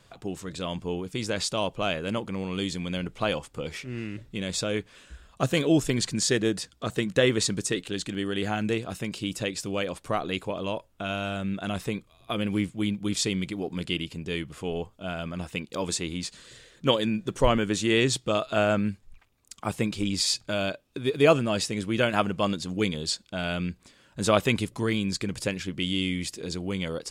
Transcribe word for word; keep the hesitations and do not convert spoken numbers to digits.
Paul, for example, if he's their star player, they're not going to want to lose him when they're in a playoff push. Mm. You know, so I think all things considered, I think Davis in particular is going to be really handy. I think he takes the weight off Pratley quite a lot, um, and I think, I mean, we've we, we've seen what McGeady can do before, um, and I think obviously he's not in the prime of his years, but um, I think he's uh, the, the other nice thing is we don't have an abundance of wingers. Um, And so I think if Green's going to potentially be used as a winger at